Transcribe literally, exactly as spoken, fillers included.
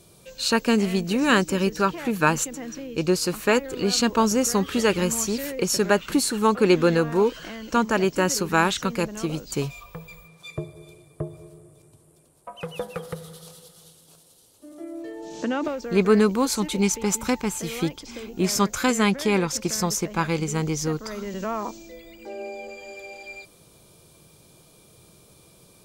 Chaque individu a un territoire plus vaste et de ce fait, les chimpanzés sont plus agressifs et se battent plus souvent que les bonobos, tant à l'état sauvage qu'en captivité. Les bonobos sont une espèce très pacifique. Ils sont très inquiets lorsqu'ils sont séparés les uns des autres.